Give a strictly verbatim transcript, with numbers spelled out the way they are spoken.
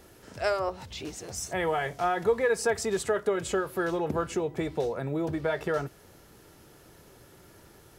Oh, Jesus. Anyway, uh, go get a sexy Destructoid shirt for your little virtual people, and we will be back here on